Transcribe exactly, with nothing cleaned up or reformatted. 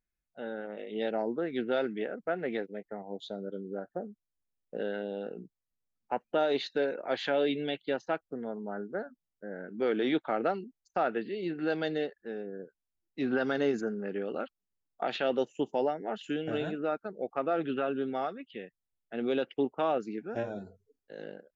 e, yer aldığı güzel bir yer. Ben de gezmekten hoşlanırım zaten. E, Hatta işte aşağı inmek yasaktı normalde. E, Böyle yukarıdan sadece izlemeni e, izlemene izin veriyorlar. Aşağıda su falan var. Suyun rengi Aha, zaten o kadar güzel bir mavi ki. Hani böyle turkuaz gibi. evet.